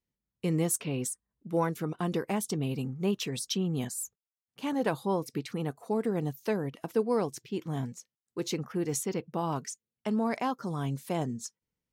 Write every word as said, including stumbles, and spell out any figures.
In this case, born from underestimating nature's genius. Canada holds between a quarter and a third of the world's peatlands, which include acidic bogs and more alkaline fens.